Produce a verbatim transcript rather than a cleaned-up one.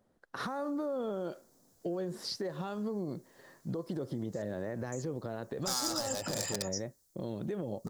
半分応援して半分ドキドキみたいなね、大丈夫かなって。まあ、それはあるかもしれないね。うん、でも、